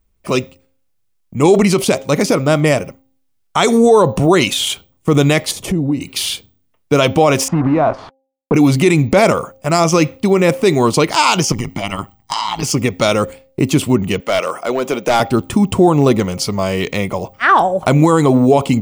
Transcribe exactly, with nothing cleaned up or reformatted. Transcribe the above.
Like, nobody's upset. Like I said, I'm not mad at him. I wore a brace for the next two weeks that I bought at C V S, but it was getting better. And I was like doing that thing where it's like, ah, this will get better. Ah, this will get better. It just wouldn't get better. I went to the doctor, two torn ligaments in my ankle. Ow. I'm wearing a walking